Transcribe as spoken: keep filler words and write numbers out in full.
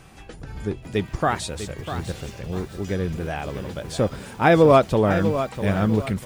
the, they process they it, which process is a different thing. We'll, we'll get into that a little bit. So I have a lot to learn, and I'm looking